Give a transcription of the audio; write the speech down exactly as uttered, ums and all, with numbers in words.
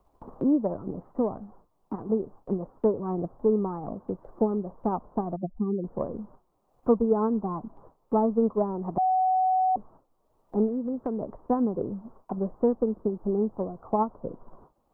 either on the shore, at least in the straight line of three miles which formed the south side of the promontory, for beyond that, rising ground had been, and even from the extremity of the Serpentine Peninsula Claw Cape,